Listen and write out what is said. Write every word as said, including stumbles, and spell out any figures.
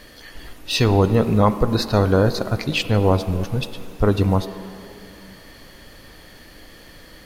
Сегодня нам предоставляется отличная возможность продемонстрировать